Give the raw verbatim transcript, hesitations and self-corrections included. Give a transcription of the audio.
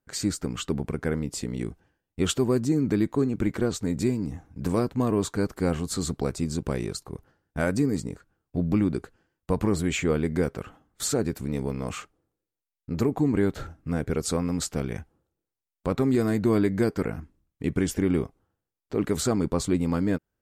таксистом, чтобы прокормить семью, и что в один далеко не прекрасный день два отморозка откажутся заплатить за поездку, а один из них, ублюдок по прозвищу Аллигатор, всадит в него нож. Друг умрет на операционном столе. Потом я найду Аллигатора и пристрелю. Только в самый последний момент,